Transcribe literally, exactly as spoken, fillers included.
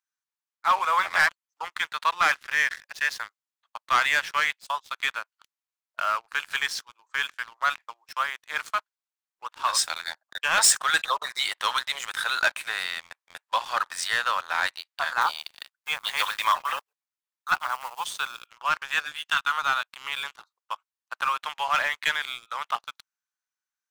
او لو انت ممكن تطلع الفراخ اساسا تحط عليها شويه صلصه كده آه وفلفل اسود وفلفل وملح وشويه قرفه وتحط. بس كل التوابل دي التوابل دي مش بتخلي الاكل متبهر بزياده ولا عادي يعني؟ التوابل دي معموله؟ لا ما بص البهار بزياده دي تعتمد على الكميه اللي انت هتحطها، حتى لو لقيتهم بهار ايا كان لو انت حطيت